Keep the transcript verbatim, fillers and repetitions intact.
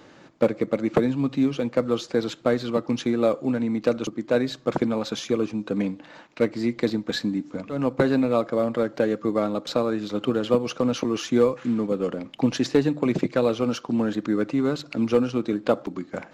perquè per diferents motius en cap dels tres espais es va aconseguir la unanimitat dels propietaris per fer-ne la cessió a l'Ajuntament, requisit que és imprescindible. En el pla general que vam redactar i aprovar en la passada legislatura es va buscar una solució innovadora. Consisteix en qualificar les zones comunes i privatives amb zones d'utilitat pública.